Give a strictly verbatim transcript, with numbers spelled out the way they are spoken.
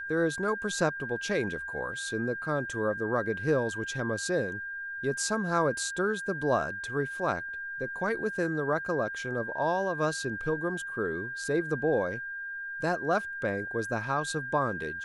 There is no perceptible change, of course, in the contour of the rugged hills which hem us in, yet somehow it stirs the blood to reflect that quite within the recollection of all of us in Pilgrim's crew, save the boy, that left bank was the house of bondage